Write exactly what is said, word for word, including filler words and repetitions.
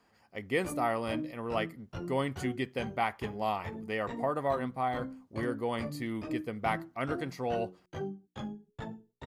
against Ireland, and we're like going to get them back in line. They are part of our empire. We are going to get them back under control.